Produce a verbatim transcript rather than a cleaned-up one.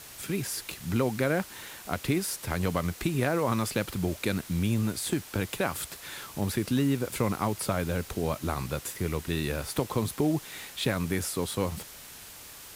Frisk, bloggare, artist, han jobbar med P R och han har släppt boken Min superkraft om sitt liv från outsider på landet till att bli Stockholmsbo, kändis och så